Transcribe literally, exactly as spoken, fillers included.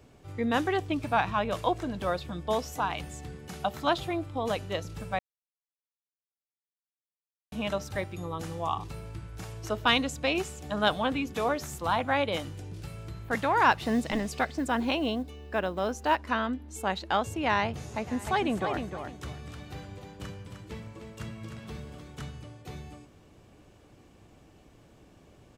Remember to think about how you'll open the doors from both sides. A flush ring pull like this provides handle scraping along the wall. So find a space and let one of these doors slide right in. For door options and instructions on hanging, go to lowes.com slash LCI hyphen sliding door.